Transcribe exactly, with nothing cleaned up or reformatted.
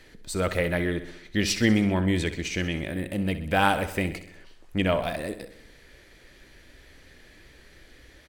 So, okay, now you're you're streaming more music, you're streaming, and, and like that, I think, you know, I,